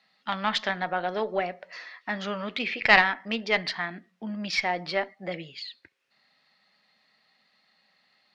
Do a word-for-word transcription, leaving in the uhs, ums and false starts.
El nostre navegador web ens ho notificarà mitjançant un missatge d'avís.